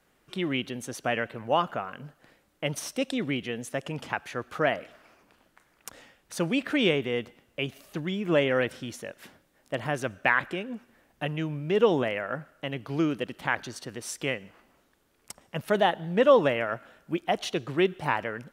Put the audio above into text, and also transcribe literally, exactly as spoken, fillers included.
sticky regions the spider can walk on, and sticky regions that can capture prey. So we created a three-layer adhesive that has a backing, a new middle layer, and a glue that attaches to the skin. And for that middle layer, we etched a grid pattern